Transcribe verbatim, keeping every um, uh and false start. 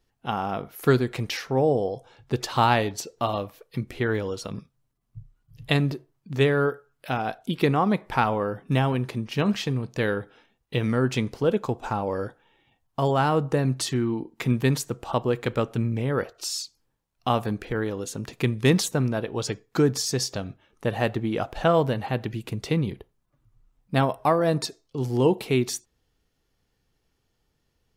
uh, further control the tides of imperialism. And their uh, economic power, now in conjunction with their emerging political power, allowed them to convince the public about the merits of imperialism, to convince them that it was a good system that had to be upheld and had to be continued. Now, Arendt locates